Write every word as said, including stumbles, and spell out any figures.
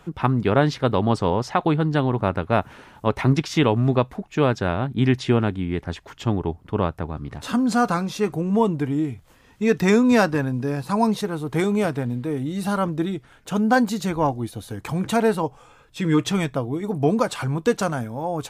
밤 열한 시가 넘어서 사고 현장으로 가다가 어, 당직실 업무가 폭주하자 이를 지원하기 위해 다시 구청으로 돌아왔다고 합니다. 참사 당시에 공무원들이 이게 대응해야 되는데 상황실에서 대응해야 되는데 이 사람들이 전단지 제거하고 있었어요. 경찰에서 지금 요청했다고요? 이거 뭔가 잘못됐잖아요.